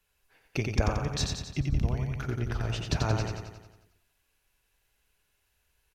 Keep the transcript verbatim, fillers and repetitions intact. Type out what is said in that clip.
ging damit im neuen Königreich Italien.